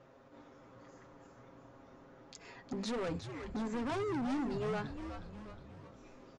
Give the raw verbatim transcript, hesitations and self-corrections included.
джой называй меня мила